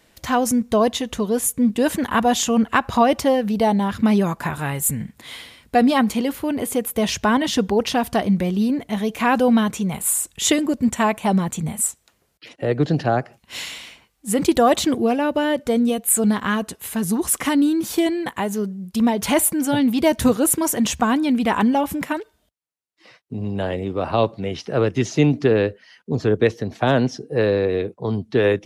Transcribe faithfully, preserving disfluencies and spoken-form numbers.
Tausend deutsche Touristen dürfen aber schon ab heute wieder nach Mallorca reisen. Bei mir am Telefon ist jetzt der spanische Botschafter in Berlin, Ricardo Martinez. Schönen guten Tag, Herr Martinez. Äh, guten Tag. Sind die deutschen Urlauber denn jetzt so eine Art Versuchskaninchen, also die mal testen sollen, wie der Tourismus in Spanien wieder anlaufen kann? Nein, überhaupt nicht. Aber die sind äh, unsere besten Fans äh, und äh,